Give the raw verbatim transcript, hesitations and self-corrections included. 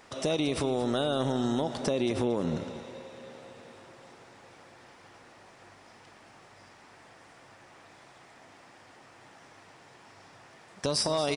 اقترفوا ما هم مقترفون. تصاعد